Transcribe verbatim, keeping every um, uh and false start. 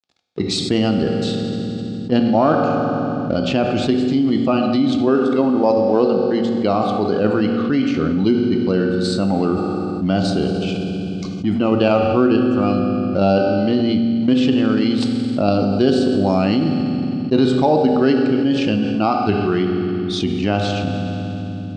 expand it. In Mark uh, chapter sixteen, we find these words, "Go into all the world and preach the gospel to every creature." And Luke declares a similar message. You've no doubt heard it from uh, many missionaries, uh, this line. It is called the Great Commission, not the Great Suggestion.